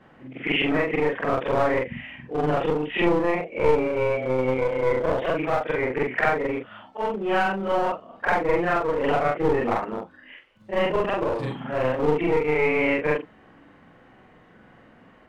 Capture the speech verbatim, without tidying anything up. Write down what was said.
difficilmente riescono a trovare una soluzione, e però sta di fatto che per il Cagliari ogni anno Cagliari-Napoli è la partita dell'anno. Eh, sì. eh, vuol dire che per